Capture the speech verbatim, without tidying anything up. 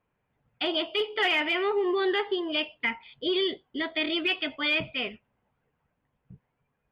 En esta historia vemos un mundo sin Lestat y lo terrible que puede ser.